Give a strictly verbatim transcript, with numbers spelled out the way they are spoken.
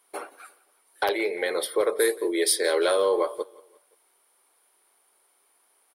Alguien menos fuerte hubiese hablado bajo